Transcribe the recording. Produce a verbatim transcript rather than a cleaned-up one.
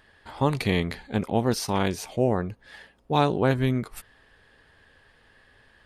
honking an oversized horn while waving